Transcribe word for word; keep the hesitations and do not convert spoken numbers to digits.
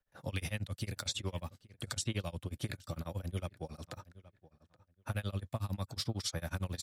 oli hento kirkas juova, joka siilautui kirkkaana oven yläpuolelta. Hänellä oli paha maku suussa ja hän oli